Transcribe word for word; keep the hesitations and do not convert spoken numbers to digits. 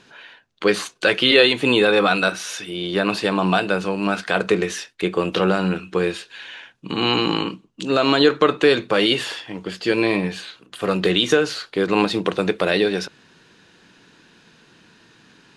Pues aquí hay infinidad de bandas y ya no se llaman bandas, son más cárteles que controlan pues mm, la mayor parte del país en cuestiones fronterizas, que es lo más importante para ellos, ya